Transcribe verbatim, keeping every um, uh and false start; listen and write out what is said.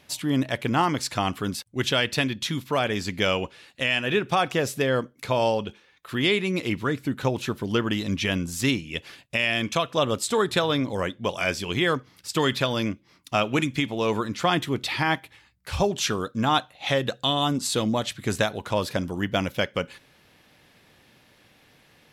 Austrian Economics Conference, which I attended two Fridays ago. And I did a podcast there called Creating a Breakthrough Culture for Liberty in Gen Z, and talked a lot about storytelling, or, well, as you'll hear, storytelling, uh, winning people over, and trying to attack culture, not head on so much, because that will cause kind of a rebound effect. But